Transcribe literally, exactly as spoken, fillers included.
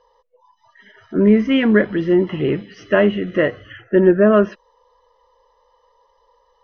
A museum representative stated that the novellas